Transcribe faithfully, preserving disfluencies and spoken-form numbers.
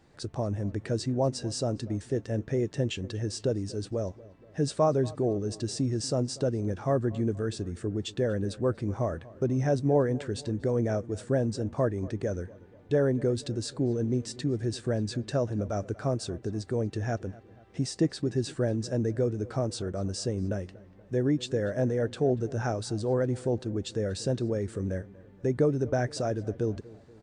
upon him because he wants his son to be fit and pay attention to his studies as well. His father's goal is to see his son studying at Harvard University, for which Darren is working hard, but he has more interest in going out with friends and partying together. Darren goes to the school and meets two of his friends who tell him about the concert that is going to happen. He sticks with his friends and they go to the concert on the same night. They reach there and they are told that the house is already full, to which they are sent away from there. They go to the backside of the building.